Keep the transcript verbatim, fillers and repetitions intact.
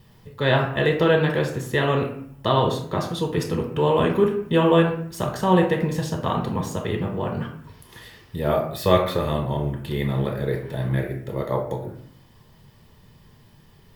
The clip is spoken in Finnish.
Eli todennäköisesti siellä on talouskasvu supistunut tuolloin, jolloin Saksa oli teknisessä taantumassa viime vuonna. Ja Saksahan on Kiinalle erittäin merkittävä kauppakumppani.